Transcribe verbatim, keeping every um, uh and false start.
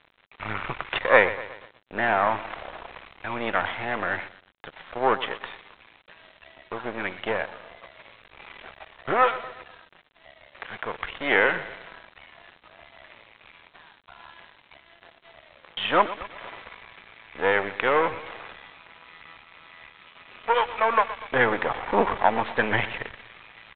Okay, now, now we need our hammer to forge it. What are we going to get? I go up here. Jump. There we go. Oh, no, no. There we go. Whew, almost didn't make it.